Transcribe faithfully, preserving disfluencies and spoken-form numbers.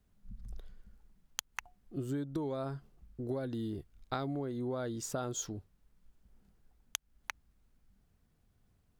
Zwe do'a gwali a muei wai sansu.